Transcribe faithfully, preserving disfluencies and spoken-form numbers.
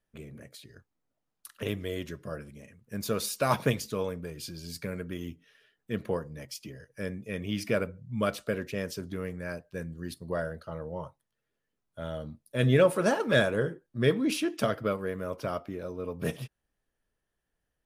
game next year, a major part of the game. And so stopping stolen bases is going to be important next year. And, and he's got a much better chance of doing that than Reese McGuire and Connor Wong. Um, and, you know, for that matter, maybe we should talk about Raimel Tapia a little bit.